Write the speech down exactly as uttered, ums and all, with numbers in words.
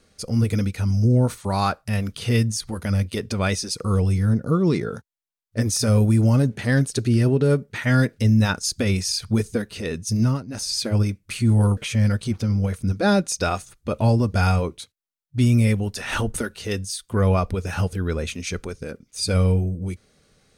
It's only going to become more fraught, and kids were going to get devices earlier and earlier. And so we wanted parents to be able to parent in that space with their kids, not necessarily pure action or keep them away from the bad stuff, but all about being able to help their kids grow up with a healthy relationship with it. So we